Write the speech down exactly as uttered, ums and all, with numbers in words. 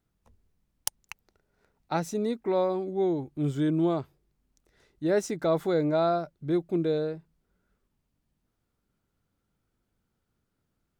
Asiniklo wo nzwe nua yasi kafuwe nga be kunde